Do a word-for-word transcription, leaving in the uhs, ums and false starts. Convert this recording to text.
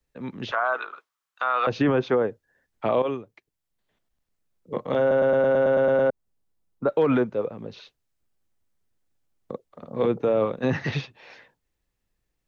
مش عارف. آه، غشيمة شوية. هقول لك. آه... لا، قول لي انت بقى، ماشي. قول ده.